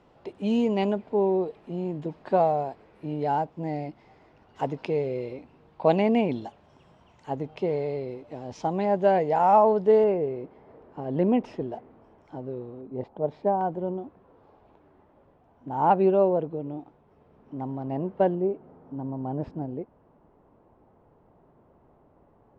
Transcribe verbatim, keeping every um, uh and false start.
ಈ ನೆನಪು, ಈ ದುಃಖ, ಈ ಯಾತನೆ ಅದಕ್ಕೆ ಕೊನೆಯೇ ಇಲ್ಲ. ಅದಕ್ಕೆ ಸಮಯದ ಯಾವುದೇ ಲಿಮಿಟ್ಸ್ ಇಲ್ಲ. ಅದು ಎಷ್ಟು ವರ್ಷ ಆದ್ರೂ ನಾವಿರೋವರೆಗೂ ನಮ್ಮ ನೆನಪಲ್ಲಿ, ನಮ್ಮ ಮನಸ್ಸಿನಲ್ಲಿ